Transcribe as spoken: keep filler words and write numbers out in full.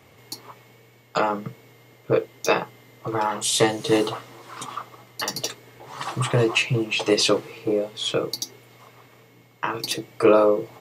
um, put that around centered, and I'm just going to change this over here, so outer glow